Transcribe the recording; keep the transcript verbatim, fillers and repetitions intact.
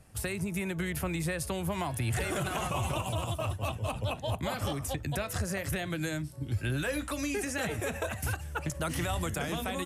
Steeds niet in de buurt van die zes ton van Mattie. Geef het nou. Maar goed, dat gezegd hebbende, leuk om hier te zijn. Dankjewel Martijn. Fijn dat